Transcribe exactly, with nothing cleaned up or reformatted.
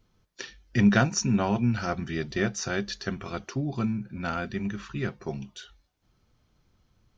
Im ganzen Norden haben wir derzeit Temperaturen nahe dem Gefrierpunkt.